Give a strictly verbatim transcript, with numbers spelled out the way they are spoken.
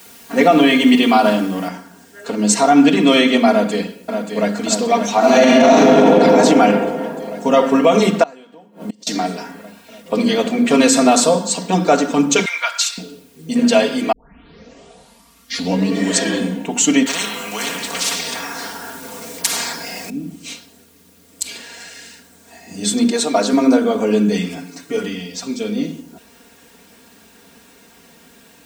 내가 너에게 미리 말하였노라. 그러면 사람들이 너에게 말하되 보라 그리스도가 광야에 있다고 당하지 말고 보라 골방에 있다 하여도 믿지 말라. 번개가 동편에서 나서 서편까지 번쩍임같이 인자의 이마 주범이 있는 곳에는 독수리들이 모일 것입니다. 아멘. 예수님께서 마지막 날과 관련되어 있는 특별히 성전이